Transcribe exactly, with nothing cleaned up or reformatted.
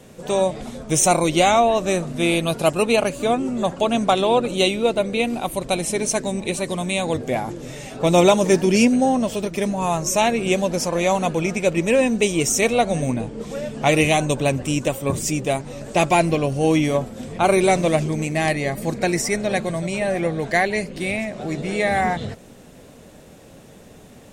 desarrollado desde nuestra propia región nos pone en valor y ayuda también a fortalecer esa, esa economía golpeada. Cuando hablamos de turismo, nosotros queremos avanzar y hemos desarrollado una política primero de embellecer la comuna, agregando plantitas, florcitas, tapando los hoyos, arreglando las luminarias, fortaleciendo la economía de los locales que hoy día